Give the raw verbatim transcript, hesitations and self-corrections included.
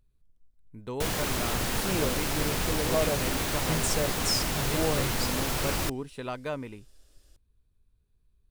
दो insects and worms. भरपूर शलाघा मिली।